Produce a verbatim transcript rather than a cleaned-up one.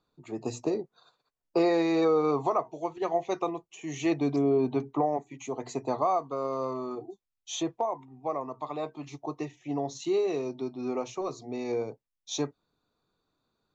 Je vais tester. Et euh, voilà, pour revenir en fait à notre sujet de, de, de plan futur, et cetera, ben, je sais pas, voilà, on a parlé un peu du côté financier de, de, de la chose, mais euh, je sais